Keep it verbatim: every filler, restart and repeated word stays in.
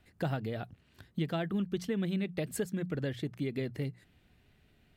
कहा गया। ये कार्टून पिछले महीने टेक्सास में प्रदर्शित किए गए थे।